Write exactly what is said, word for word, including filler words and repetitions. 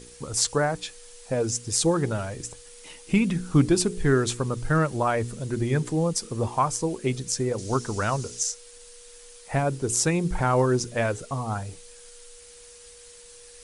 a scratch has disorganized. He who disappears from apparent life under the influence of the hostile agency at work around us had the same powers as I.